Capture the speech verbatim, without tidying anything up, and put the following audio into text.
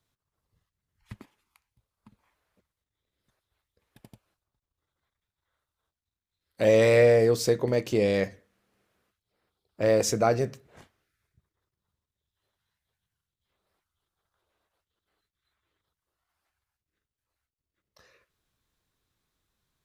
É, eu sei como é que é. É, cidade.